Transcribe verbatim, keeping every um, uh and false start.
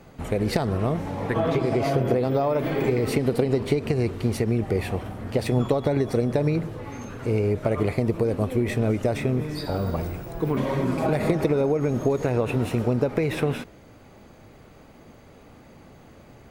Realizando, ¿no? El cheque que se está entregando ahora, eh, ciento treinta cheques de quince mil pesos, que hacen un total de treinta mil eh, para que la gente pueda construirse una habitación o un baño. ¿Cómo? La gente lo devuelve en cuotas de doscientos cincuenta pesos.